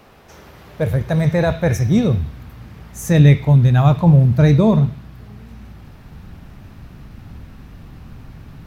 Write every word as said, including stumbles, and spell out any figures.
perfectamente era perseguido, se le condenaba como un traidor.